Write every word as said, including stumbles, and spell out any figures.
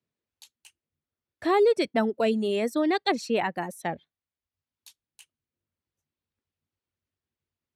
Khalid Ɗanƙwai ne ya zo na ƙarshe a gasar.